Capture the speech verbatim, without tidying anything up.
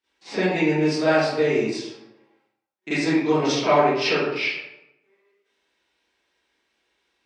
sending in these last days isn't going to start at church.